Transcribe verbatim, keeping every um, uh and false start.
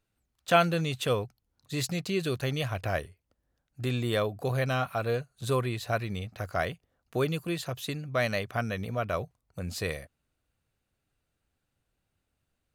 चांदनी चौक, जिस्निथि जौथाइनि हाथाइ, दिल्लीयाव गहेना आरो जरी साड़िनि थाखाय बयनिख्रुइ साबसिन बायनाय-फाननायनि मादाव मोनसे।